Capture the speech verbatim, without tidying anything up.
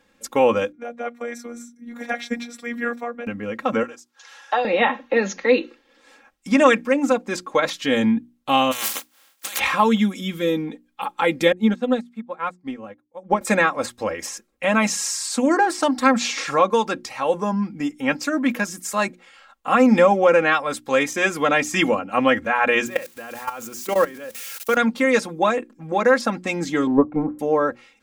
It's cool that, that that place was, you could actually just leave your apartment and be like, oh, there it is. Oh, yeah. It was great. You know, it brings up this question of how you even identify. You know, sometimes people ask me, like, what's an Atlas place? And I sort of sometimes struggle to tell them the answer because it's like, I know what an Atlas place is when I see one. I'm like, that is it. That has a story. But I'm curious, what what are some things you're looking for